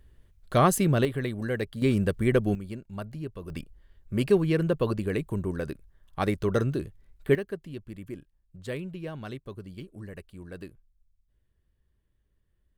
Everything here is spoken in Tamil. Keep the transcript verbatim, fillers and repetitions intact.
காசி மலைகளை உள்ளடக்கிய இந்த பீடபூமியின் மத்தியப் பகுதி மிக உயர்ந்த பகுதிகளைக் கொண்டுள்ளது, அதைத் தொடர்ந்து கிழக்கத்திய பிரிவில் ஜைண்டியா மலைப் பகுதியை உள்ளடக்கியுள்ளது.